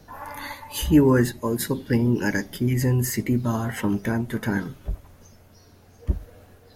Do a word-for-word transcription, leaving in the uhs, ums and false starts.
He was also playing at a Quezon City bar from time to time.